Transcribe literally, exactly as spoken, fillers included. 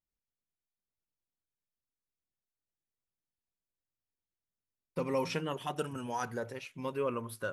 طب لو شلنا الحاضر من المعادلة تعيش في ماضي ولا مستقبل؟